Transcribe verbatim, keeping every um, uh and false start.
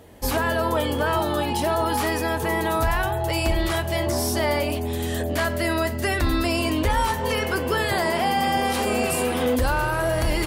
Swallowing, blowing, chose, there's nothing around me, nothing to say, nothing within me, nothing but gray.